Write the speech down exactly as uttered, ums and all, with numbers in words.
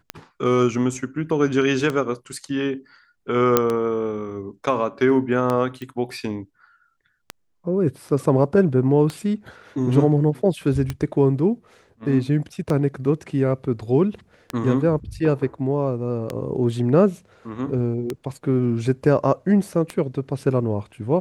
Euh, je me suis plutôt redirigé vers tout ce qui est euh, karaté ou bien kickboxing. Ah ouais, ça, ça me rappelle, ben moi aussi, durant Mhm, mon enfance, je faisais du taekwondo et mhm, j'ai une petite anecdote qui est un peu drôle. Il y avait mhm, un petit avec moi euh, au gymnase mhm. euh, parce que j'étais à une ceinture de passer la noire, tu vois.